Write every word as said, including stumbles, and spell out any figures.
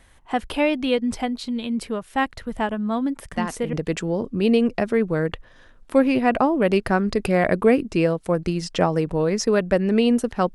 have carried the intention into effect without a moment's consideration. That individual, meaning every word, for he had already come to care a great deal for these jolly boys who had been the means of help